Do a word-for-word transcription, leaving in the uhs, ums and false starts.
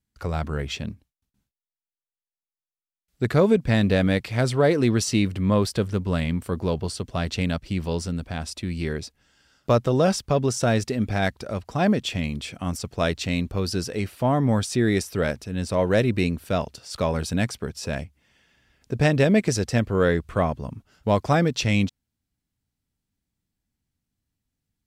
collaboration. The COVID pandemic has rightly received most of the blame for global supply chain upheavals in the past two years. But the less publicized impact of climate change on supply chain poses a far more serious threat and is already being felt, scholars and experts say. The pandemic is a temporary problem, while climate change